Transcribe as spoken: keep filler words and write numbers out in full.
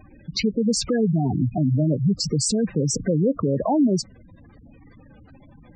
tip of the spray gun, and when it hits the surface, the liquid almost